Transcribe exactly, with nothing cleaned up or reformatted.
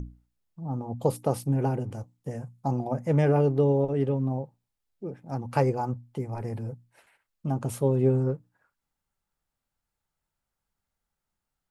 あの、コスタスメラルダって、あの、エメラルド色の、うあの、海岸って言われる、なんかそういう、